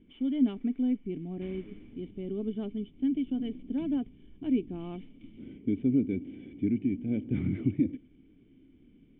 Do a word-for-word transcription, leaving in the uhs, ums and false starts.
Šodien apmeklēju pirmo reizi. Iespēja robežās viņš centīšoties strādāt arī kā ārsts. Jūs saprotiet, ķirurģija tā ir tāda lieta.